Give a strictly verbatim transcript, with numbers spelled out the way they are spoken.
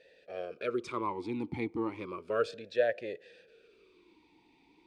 Um, every time I was in the paper, I had my varsity jacket.